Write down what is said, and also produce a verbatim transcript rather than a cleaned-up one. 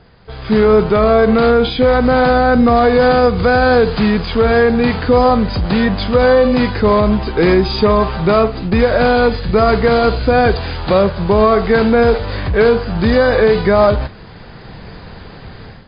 Für deine schöne neue Welt, die Trainee kommt, die Trainee kommt. Ich hoffe, dass dir es da gefällt. Was morgen ist, ist dir egal.